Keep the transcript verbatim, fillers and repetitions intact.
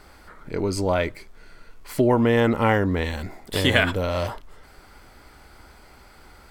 It was like four-man Iron Man. And, yeah. Uh,